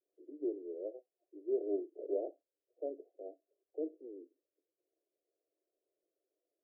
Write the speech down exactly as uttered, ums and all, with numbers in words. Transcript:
bidonnière zéro trois cinq cents Contigny.